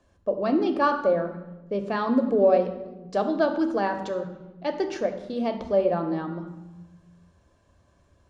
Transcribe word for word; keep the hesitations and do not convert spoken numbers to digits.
But when they got there, they found the boy doubled up with laughter at the trick he had played on them.